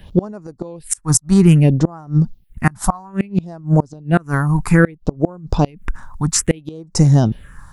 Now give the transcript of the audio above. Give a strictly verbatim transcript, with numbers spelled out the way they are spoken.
One of the ghosts was beating a drum, and following him was another who carried the worm pipe which they gave to him.